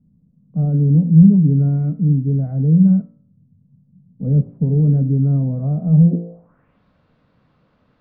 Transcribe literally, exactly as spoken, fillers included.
قالوا نؤمن بما أنزل علينا ويكفرون بما وراءه